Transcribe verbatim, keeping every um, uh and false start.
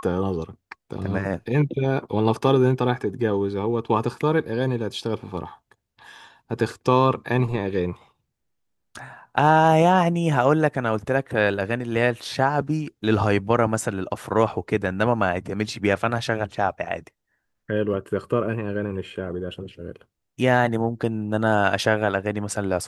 نظرك. تمام. تمام. انت، ولنفترض ان انت رايح تتجوز اهوت، وهتختار الاغاني اللي هتشتغل في فرحك. هتختار انهي اغاني؟ آه يعني هقول لك، انا قلت لك الاغاني اللي هي الشعبي للهايبره مثلا للافراح وكده، انما ما يتعملش بيها، فانا هشغل شعبي عادي. حلو، هتختار انهي اغاني من الشعبي ده عشان اشغلها؟ يعني ممكن ان انا اشغل اغاني مثلا